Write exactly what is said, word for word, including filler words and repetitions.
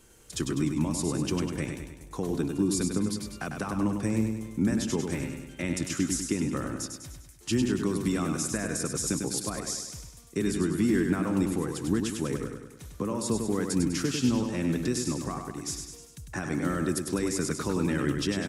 To relieve muscle and joint pain, cold and flu symptoms, abdominal pain, menstrual pain, and to treat skin burns. Ginger goes beyond the status of a simple spice. It is revered not only for its rich flavor, but also for its nutritional and medicinal properties, having earned its place as a culinary gem